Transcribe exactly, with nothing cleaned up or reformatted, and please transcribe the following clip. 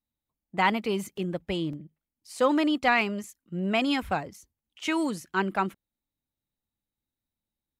than it is in the pain. So many times, many of us choose uncomfortable